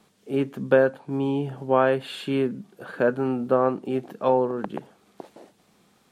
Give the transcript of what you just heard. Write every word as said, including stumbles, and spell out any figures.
It beat me why she hadn't done it already.